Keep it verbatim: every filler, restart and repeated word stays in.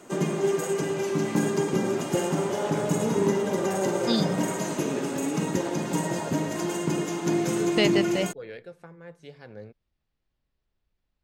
嗯，对对对。我有一个贩卖机，它能